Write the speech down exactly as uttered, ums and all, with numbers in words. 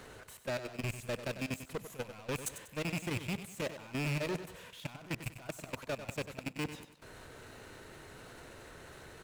des Wetterdienst voraus. Wenn diese Hitze anhält, schadet das auch der Wasserqualität?